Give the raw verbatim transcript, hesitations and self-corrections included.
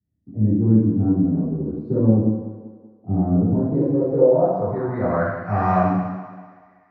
and enjoying some time in the outdoors. So uh, the podcast must go on. So here we are. Um,